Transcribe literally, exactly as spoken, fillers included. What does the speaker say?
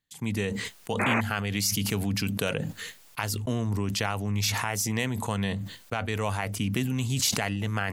میده با این همه ریسکی که وجود داره. از عمر و جوونیش هزینه میکنه و به راحتی بدون هیچ دلیل منطقی